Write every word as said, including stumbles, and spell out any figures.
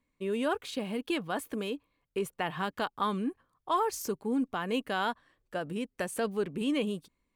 New York شہر کے وسط میں اس طرح کا امن اور سکون پانے کا کبھی تصور بھی نہیں کیا۔